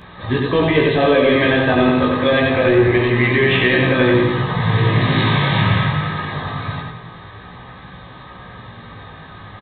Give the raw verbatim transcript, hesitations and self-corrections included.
जिसको भी अच्छा लगे मेरा चैनल सब्सक्राइब करें, मेरी वीडियो शेयर करें।